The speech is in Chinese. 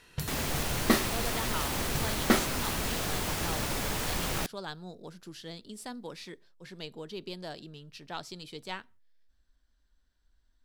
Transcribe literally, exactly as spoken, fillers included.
Hello， 大家好，欢迎新老朋友们来到我们的三名堂说栏目，我是主持人殷三博士，我是美国这边的一名执照心理学家。